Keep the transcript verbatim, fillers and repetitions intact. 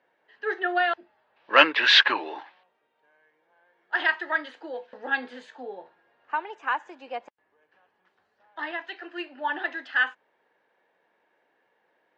There's no way I'll... Run to school. I have to run to school. Run to school. How many tasks did you get to... I have to complete one hundred tasks.